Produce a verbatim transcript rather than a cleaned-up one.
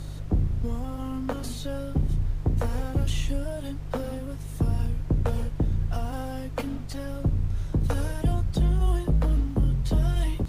warn myself that I shouldn't play with fire, but I can tell that I'll do it one more time.